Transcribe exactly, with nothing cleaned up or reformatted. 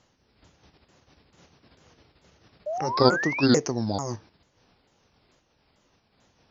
Протора только этого мало.